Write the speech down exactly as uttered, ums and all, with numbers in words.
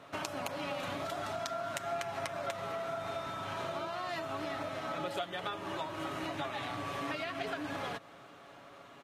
係咪上面一班落落嚟啊？係啊，喺上面。